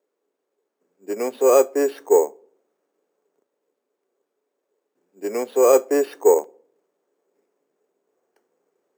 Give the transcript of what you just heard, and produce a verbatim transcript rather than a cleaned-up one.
Dinuso apisco. Dinuso apisco.